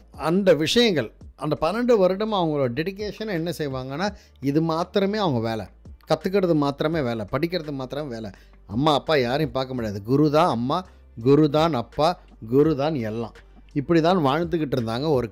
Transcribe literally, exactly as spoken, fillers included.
அந்த விஷயங்கள் அந்த பன்னெண்டு வருடம் அவங்களோட டெடிகேஷனை என்ன செய்வாங்கன்னா இது மாத்திரமே அவங்க வேலை, கற்றுக்கிறது மாத்திரமே வேலை, படிக்கிறது மாத்திரமே வேலை. அம்மா அப்பா யாரையும் பார்க்க முடியாது, குரு தான் அம்மா, குரு தான் அப்பா, குரு தான் எல்லாம். இப்படி தான் வாழ்ந்துக்கிட்டு இருந்தாங்க ஒரு